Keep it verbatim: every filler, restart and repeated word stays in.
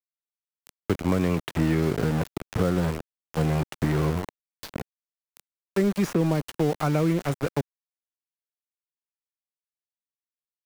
Good morning to you, uh, Mister Twala, and good morning to you. Thank you so much for allowing us the